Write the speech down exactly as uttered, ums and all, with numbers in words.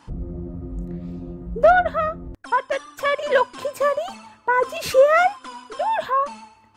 দূর হ, হঠাৎ ছাড়ি লক্ষ্মী ছাড়ি পাজি শিয়াল, দূর হ।